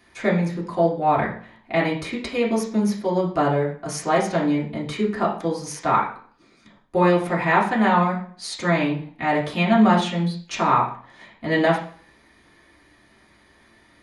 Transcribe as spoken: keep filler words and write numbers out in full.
trimmings with cold water. Adding two tablespoons full of butter, a sliced onion, and two cupfuls of stock. Boil for half an hour, strain, add a can of mushrooms chopped, and enough